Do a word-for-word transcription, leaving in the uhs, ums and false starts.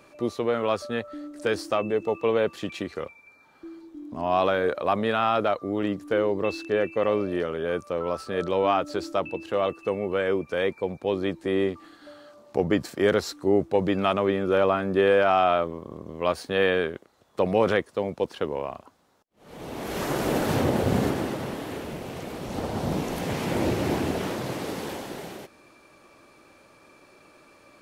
způsobem vlastně k té stavbě poprvé přičichl. No ale laminát a uhlík, to je obrovský jako rozdíl, že to vlastně dlouhá cesta, potřeboval k tomu V U T, kompozity, pobyt v Irsku, pobyt na Novém Zélandě a vlastně to moře k tomu potřeboval.